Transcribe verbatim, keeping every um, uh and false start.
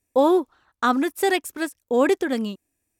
ഓ! Amritsar express ഓടിത്തുടങ്ങി.